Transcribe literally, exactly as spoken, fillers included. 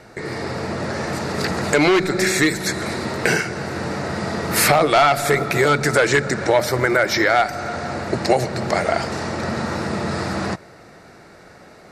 É muito difícil falar sem que antes a gente possa homenagear o povo do Pará.